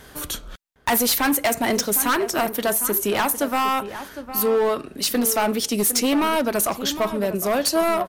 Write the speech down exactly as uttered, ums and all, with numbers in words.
Also ich fand es erstmal interessant, dafür, dass es jetzt die erste war. So, ich finde, es war ein wichtiges Thema, über das auch gesprochen werden sollte.